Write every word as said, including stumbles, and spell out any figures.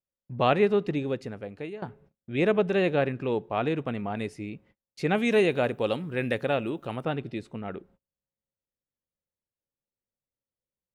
భార్యతో తిరిగి వచ్చిన వెంకయ్య వీరభద్రయ్య గారింట్లో పాలేరు పని మానేసి చినవీరయ్య గారి పొలం రెండెకరాలు కమతానికి తీసుకున్నాడు.